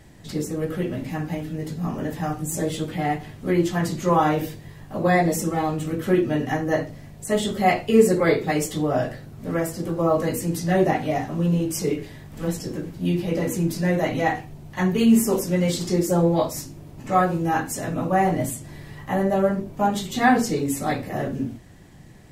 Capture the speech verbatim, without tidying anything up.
It was a recruitment campaign from the Department of Health and Social Care, really trying to drive awareness around recruitment and that social care is a great place to work. The rest of the world don't seem to know that yet, and we need to. The rest of the U K don't seem to know that yet. And these sorts of initiatives are what's driving that um, awareness. And then there are a bunch of charities like um,